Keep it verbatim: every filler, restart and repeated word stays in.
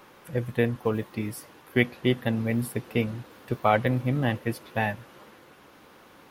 Evident qualities quickly convince the king to pardon him and his clan.